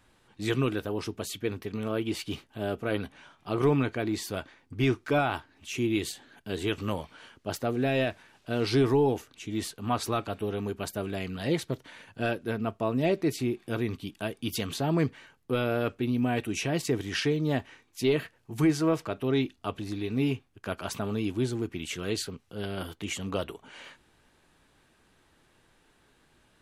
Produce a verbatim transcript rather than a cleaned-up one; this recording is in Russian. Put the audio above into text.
зерно для того, чтобы постепенно терминологически э, правильно, огромное количество белка через э, зерно, поставляя э, жиров через масла, которые мы поставляем на экспорт, э, наполняет эти рынки э, и тем самым э, принимает участие в решении тех вызовов, которые определены как основные вызовы перед человечеством э, в тысячном году.